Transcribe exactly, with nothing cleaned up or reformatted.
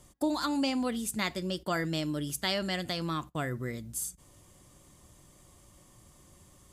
kung ang memories natin may core memories, tayo meron tayong mga core words.